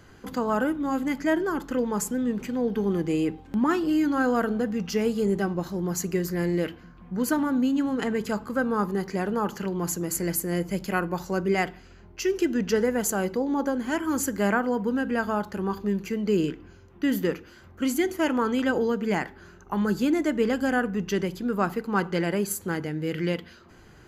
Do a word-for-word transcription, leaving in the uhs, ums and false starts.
Ortaları müavinətlərin artırılmasının mümkün olduğunu deyib. May-iyun aylarında büdcəyə yenidən baxılması gözlənilir. Bu zaman minimum əmək haqqı və müavinətlərin artırılması məsələsinə də təkrar baxıla bilər. Çünki büdcədə vəsait olmadan hər hansı qərarla bu məbləği artırmaq mümkün deyil. Düzdür, prezident fərmanı ilə ola bilər, amma yenə də belə qərar büdcədəki müvafiq maddələrə istinayən verilir.